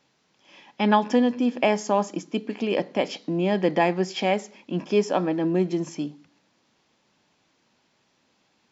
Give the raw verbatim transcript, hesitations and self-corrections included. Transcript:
an alternative air source is typically attached near the diver's chest in case of an emergency.